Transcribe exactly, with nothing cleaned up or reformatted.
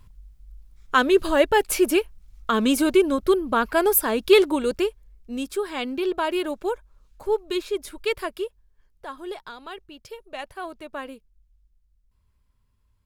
আমি ভয় পাচ্ছি যে আমি যদি নতুন বাঁকানো সাইকেলগুলোতে নিচু হ্যান্ডেলবারের ওপর খুব বেশি ঝুঁকে থাকি তাহলে আমার পিঠে ব্যথা হতে পারে।